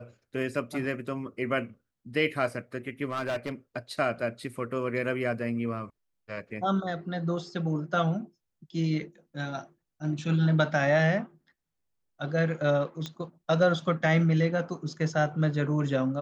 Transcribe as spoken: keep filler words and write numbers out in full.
तो ये सब हाँ चीजें भी तुम एक बार देख आ सकते हो, क्योंकि वहां जाके अच्छा आता है, अच्छी फोटो वगैरह भी आ जाएंगी वहां जाके। हाँ, मैं अपने दोस्त से बोलता हूँ कि अ, अंशुल ने बताया है, अगर अ, उसको अगर उसको टाइम मिलेगा तो उसके साथ मैं जरूर जाऊंगा।